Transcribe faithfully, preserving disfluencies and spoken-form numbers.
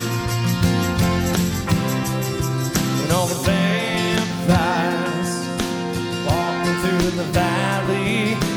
And all the vampires walking through the valley